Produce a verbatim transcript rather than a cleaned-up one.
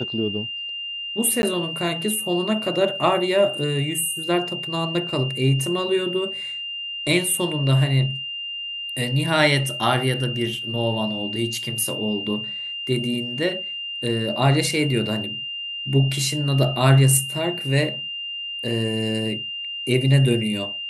takılıyordu. Bu sezonun kanki sonuna kadar Arya e, Yüzsüzler Tapınağı'nda kalıp eğitim alıyordu. En sonunda hani e, nihayet Arya'da bir no one oldu, hiç kimse oldu dediğinde e, Arya şey diyordu hani bu kişinin adı Arya Stark ve e, evine dönüyor